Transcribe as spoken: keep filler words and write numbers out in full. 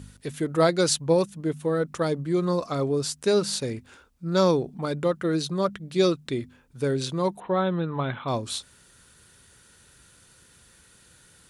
If you drag us both before a tribunal, I will still say, 'No, my daughter is not guilty. There is no crime in my house.'